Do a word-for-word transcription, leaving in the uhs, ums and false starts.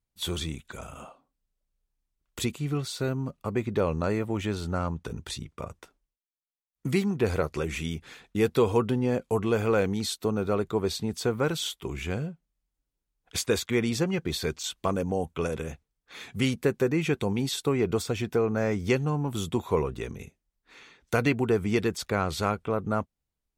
Co říká? Přikývil jsem, abych dal najevo, že znám ten případ. Vím, kde hrad leží. Je to hodně odlehlé místo nedaleko vesnice Verstu, že? Jste skvělý zeměpisec, pane Monclere. Víte tedy, že to místo je dosažitelné jenom vzducholoděmi. Tady bude vědecká základna